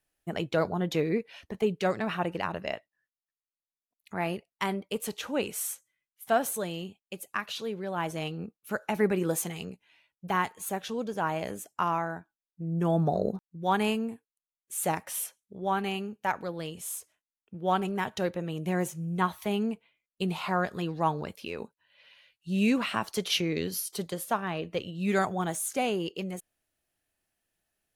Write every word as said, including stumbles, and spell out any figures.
that they don't want to do, but they don't know how to get out of it, right? And it's a choice. Firstly, it's actually realizing for everybody listening that sexual desires are normal. Wanting sex, wanting that release, wanting that dopamine, there is nothing inherently wrong with you. You have to choose to decide that you don't want to stay in this